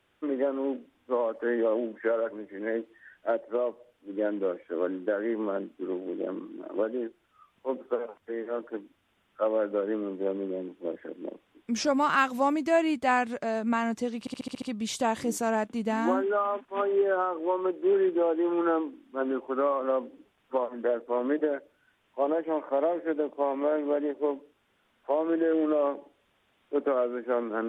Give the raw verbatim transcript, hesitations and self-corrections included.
میگن او ذاته یا او شرک میشینه اطراف میگن داشته، ولی دقیق من دروغ بودم. ولی خب ایران که خبر داریم اونجا میگن باشد. شما اقوامی دارید در مناطقی که بیشتر خسارت دیدن؟ والا ما یه اقوام دوری داریم، اونم من خدا حالا در فامیده خانهشون خراب شده کامل، ولی خب فامیل اونا دو تا ازشان